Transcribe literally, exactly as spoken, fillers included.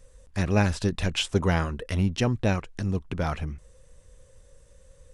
At last it touched the ground, and he jumped out and looked about him.